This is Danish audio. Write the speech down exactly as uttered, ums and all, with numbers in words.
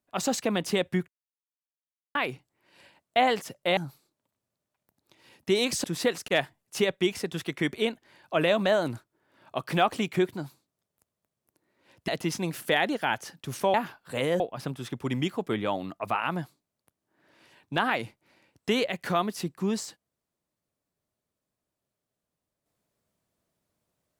og så skal man til at bygge. Nej, alt er. Det er ikke så, du selv skal til at bikse, at du skal købe ind og lave maden og knokle i køkkenet. Det er sådan en færdigret, du får reddet, og som du skal putte i mikrobølgeovnen og varme. Nej, det er kommet til Guds